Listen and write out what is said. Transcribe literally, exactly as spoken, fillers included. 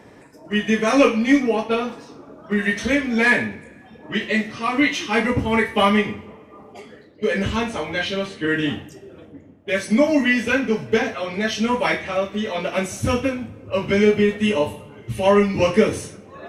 We develop new water, we reclaim land, we encourage hydroponic farming to enhance our national security. There's no reason to bet our national vitality on the uncertain availability of foreign workers.